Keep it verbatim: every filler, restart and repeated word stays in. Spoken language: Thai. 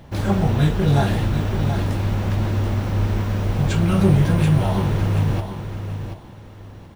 ถ้าผมไม่เป็นไรไม่เป็นไรผมชมนั่งตรงนี้ท่านผู้ชม